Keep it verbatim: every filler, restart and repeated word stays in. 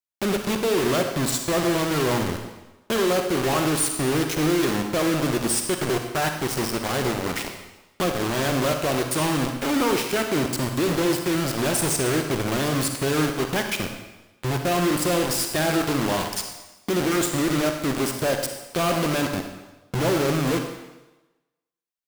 and the people were left to struggle on their own. They were left to wander spiritually and fell into the despicable practices of idol worship. Like a lamb left on its own, there were no shepherds who did those things necessary for the lamb's care and protection, and they found themselves scattered and lost. In the verse leading up to this text, God lamented. No one looked